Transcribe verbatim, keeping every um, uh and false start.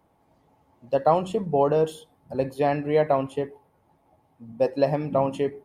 The township borders Alexandria Township, Bethlehem Township.